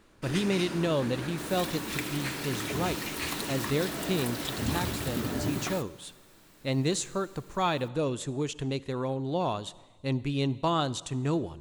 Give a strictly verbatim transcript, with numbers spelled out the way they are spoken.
But he made it known that he felt it to be his right as their king to tax them as he chose. And this hurt the pride of those who wished to make their own laws and be in bonds to no one.